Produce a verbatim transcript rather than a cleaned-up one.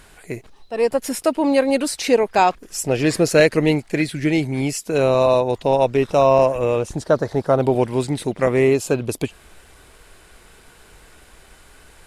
Tady je ta cesta poměrně dost široká. Snažili jsme se, kromě některých zúžených míst, o to, aby ta lesnická technika nebo odvozní soupravy se bezpečně